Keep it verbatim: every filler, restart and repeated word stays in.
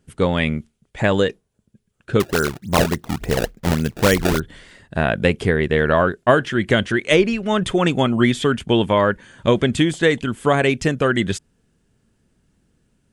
going pellet cooker barbecue pit in the Traeger. Uh, they carry there at Ar- Archery Country, eighty-one twenty-one Research Boulevard, open Tuesday through Friday, ten thirty to